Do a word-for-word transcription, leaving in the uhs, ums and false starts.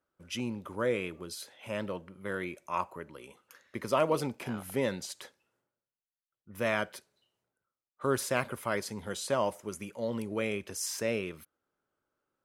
Jean Grey was handled very awkwardly, because I wasn't convinced yeah. that her sacrificing herself was the only way to save